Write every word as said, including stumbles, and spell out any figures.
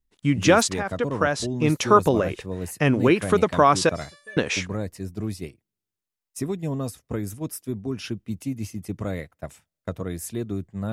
You just have to press interpolate and wait for the process to finish. Сегодня у нас в производстве больше пятидесяти проектов, которые следуют на